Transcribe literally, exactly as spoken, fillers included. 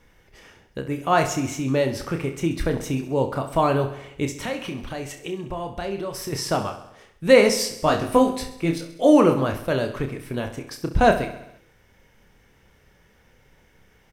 that the I C C Men's Cricket T twenty World Cup final is taking place in Barbados this summer. This, by default, gives all of my fellow cricket fanatics the perfect